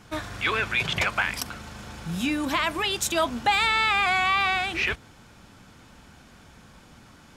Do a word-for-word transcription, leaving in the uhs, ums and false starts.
You have reached your bank. You have reached your bank. Ship